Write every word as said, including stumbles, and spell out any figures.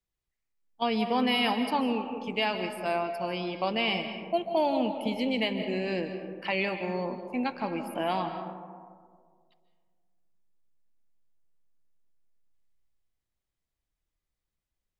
어, 이번에 엄청 기대하고 있어요. 저희 이번에 홍콩 디즈니랜드 가려고 생각하고 있어요.